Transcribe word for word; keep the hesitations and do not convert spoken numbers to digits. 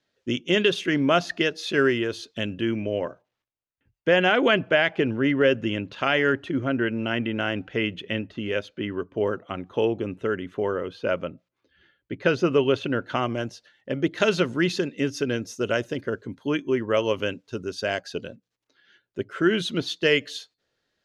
The industry must get serious and do more. Ben, I went back and reread the entire two hundred ninety-nine page N T S B report on Colgan thirty-four oh seven. Because of the listener comments and because of recent incidents that I think are completely relevant to this accident. The crew's mistakes